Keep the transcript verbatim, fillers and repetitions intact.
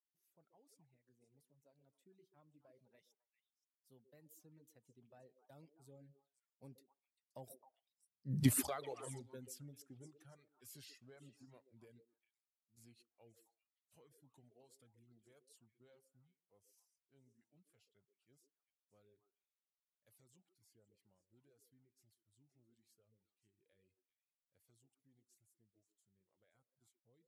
von außen her gesehen, muss man sagen, natürlich haben die beiden recht. So, Ben Simmons hätte den Ball danken sollen und auch die Frage, ob man mit Ben Simmons gewinnen kann, ist es schwer mit jemandem, der sich auf Teufel komm raus dagegen wehrt zu werfen, was irgendwie unverständlich ist, weil er versucht es ja nicht mal. Würde er es wenigstens versuchen, würde ich sagen, okay, ey, er versucht wenigstens den Wurf zu nehmen. Aber er hat bis heute